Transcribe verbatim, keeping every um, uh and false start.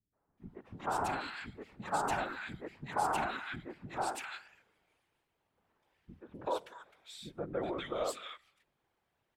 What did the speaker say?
It's time, it's time, it's time, it's time. His purpose, that there was a